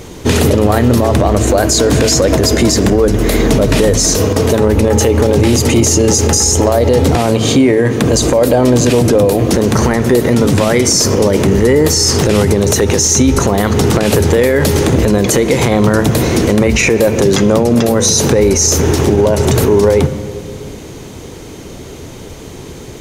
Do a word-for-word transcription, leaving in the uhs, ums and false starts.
and line them up on a flat surface like this piece of wood, like this. Then we're going to take one of these pieces, slide it on here as far down as it'll go, then clamp it in the vise like this. Then we're going to take a C-clamp, clamp it there, and then take a hammer and make sure that there's no more space left or right.